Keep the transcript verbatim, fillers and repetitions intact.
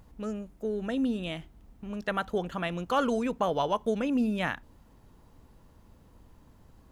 มึงกูไม่มีไงมึงจะมาทวงทำไมมึงก็รู้อยู่เปล่าวะว่ากูไม่มีอ่ะ